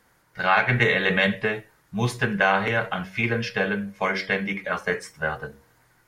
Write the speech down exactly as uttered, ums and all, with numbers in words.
Tragende Elemente mussten daher an vielen Stellen vollständig ersetzt werden.